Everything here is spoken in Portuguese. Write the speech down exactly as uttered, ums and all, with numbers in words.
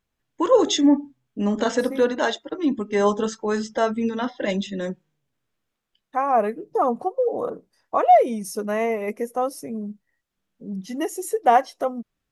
por último. Não tá sendo Sim. prioridade pra mim, porque outras coisas tá vindo na frente, né? Cara, então, como. Olha isso, né? É questão assim de necessidade